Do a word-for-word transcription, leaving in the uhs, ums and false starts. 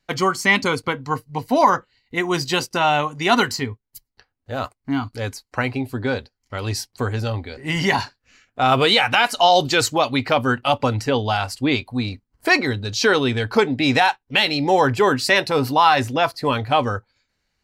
George Santos, but b before it was just uh, the other two. Yeah. Yeah. It's pranking for good, or at least for his own good. Yeah. Uh, but yeah, that's all just what we covered up until last week. We figured that surely there couldn't be that many more George Santos lies left to uncover.